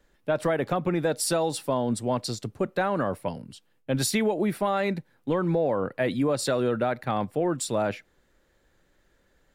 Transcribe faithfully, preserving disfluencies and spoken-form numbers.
That's right, a company that sells phones wants us to put down our phones. And to see what we find, learn more at uscellular.com forward slash